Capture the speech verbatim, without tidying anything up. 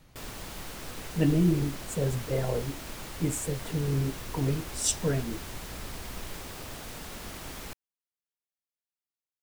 The name, says Bailey, is said to mean Great Spring.